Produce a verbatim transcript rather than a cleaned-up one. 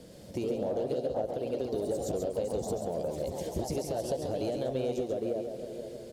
तीन मॉडल की अगर बात करेंगे तो दो हज़ार सोलह का ये दोस्तों मॉडल है। उसी के साथ साथ हरियाणा में ये जो गाड़ी